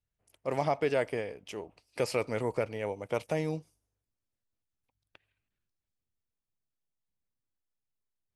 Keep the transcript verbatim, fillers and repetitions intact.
और वहां पे जाके जो कसरत मेरे को करनी है वो मैं करता ही हूँ।